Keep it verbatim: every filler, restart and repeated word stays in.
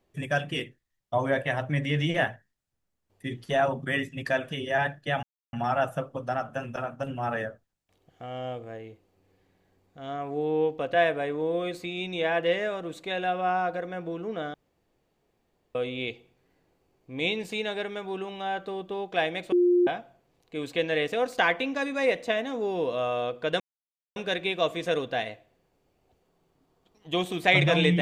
निकाल के काव्या के हाथ में दे दिया। फिर क्या वो बेल्ट निकाल के यार क्या मारा, सबको दनादन दनादन मारा यार। हाँ भाई। हाँ वो पता है भाई, वो सीन याद है। और उसके अलावा अगर मैं बोलूँ ना, तो ये मेन सीन अगर मैं बोलूँगा तो तो क्लाइमेक्स कि उसके अंदर ऐसे। और स्टार्टिंग का भी भाई अच्छा है ना, वो अ, कदम करके एक ऑफिसर होता है जो सुसाइड कर कदम। लेता